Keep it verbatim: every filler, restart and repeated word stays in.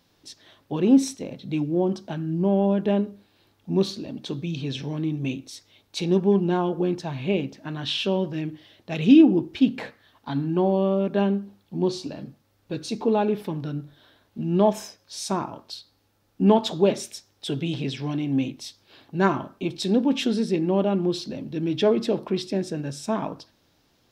But instead, they want a northern Muslim to be his running mate. Tinubu now went ahead and assured them that he will pick a northern Muslim, particularly from the north-south, northwest, to be his running mate. Now, if Tinubu chooses a northern Muslim, the majority of Christians in the south